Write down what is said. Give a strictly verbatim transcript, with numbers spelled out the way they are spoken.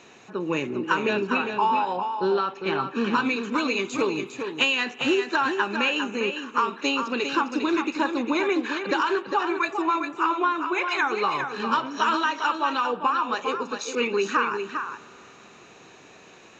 The women. I mean, we all love him. I mean, really and truly. And he's done amazing um, things when it comes to women, because the women, the unemployment rates among women are low. Unlike up on Obama, it was extremely high.